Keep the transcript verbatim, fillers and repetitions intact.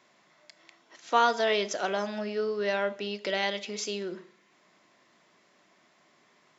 Father is alone. You will be glad to see you.